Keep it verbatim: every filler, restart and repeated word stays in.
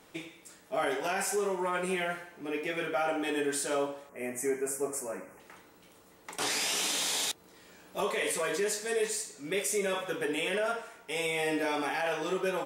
Alright, last little run here. I'm going to give it about a minute or so and see what this looks like. Okay, so I just finished mixing up the banana, and um, I added a little bit of